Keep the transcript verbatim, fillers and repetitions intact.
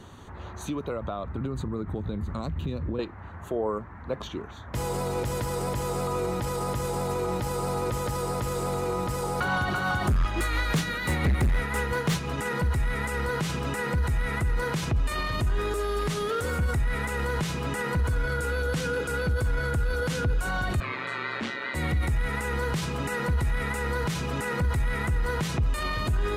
see what they're about. They're doing some really cool things, and I can't wait for next year's.